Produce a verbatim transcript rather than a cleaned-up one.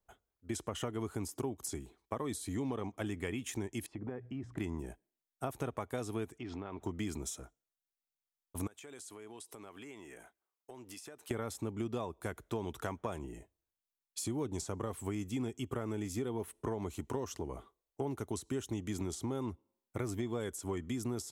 Без пошаговых инструкций, порой с юмором, аллегорично и всегда искренне, автор показывает изнанку бизнеса. В начале своего становления он десятки раз наблюдал, как тонут компании. Сегодня, собрав воедино и проанализировав промахи прошлого, он, как успешный бизнесмен, развивает свой бизнес